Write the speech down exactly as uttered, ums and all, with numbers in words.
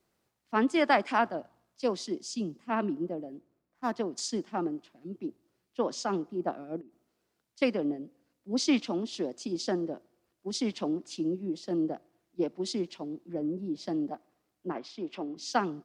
凡接待他的，就是信他名的人，他就赐他们权柄，做上帝的儿女。这个人不是从血气生的，不是从情欲生的，也不是从人意生的，乃是从上